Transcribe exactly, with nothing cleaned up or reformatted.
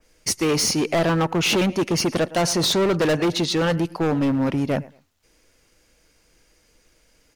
stessi erano coscienti che si trattasse solo della decisione di come morire.